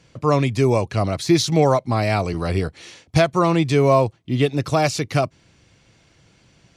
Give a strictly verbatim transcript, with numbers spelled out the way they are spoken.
Pepperoni Duo coming up. See, this is more up my alley right here. Pepperoni Duo. You're getting the classic cup.